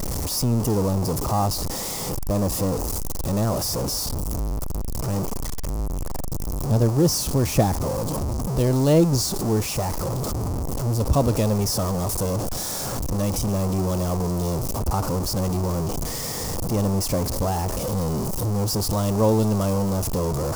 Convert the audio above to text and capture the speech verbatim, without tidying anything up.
seen through the lens of cost-benefit analysis. Right? Now, their wrists were shackled. Their legs were shackled. It was a Public Enemy song off the, the nineteen ninety-one album, the Apocalypse ninety-one, The Enemy Strikes Black, and, and there's this line, roll into my own leftover.